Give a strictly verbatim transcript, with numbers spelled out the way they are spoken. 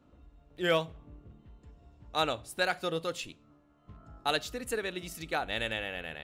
Jo. Ano, Sterak to dotočí. Ale čtyřicet devět lidí si říká, ne, ne, ne, ne, ne, ne.